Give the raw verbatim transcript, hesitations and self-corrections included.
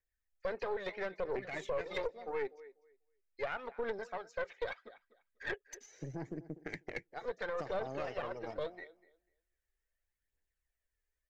فانت قول لي كده، انت انت عايش في الكويت يا عم، كل الناس عاوزه تسافر يا عم. يا عم انت لو سالت اي حد فاضي